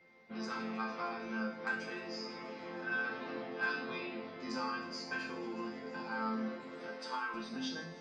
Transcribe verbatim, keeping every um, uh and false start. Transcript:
Designed by the batteries, um, and we designed special um, tyres Michelin.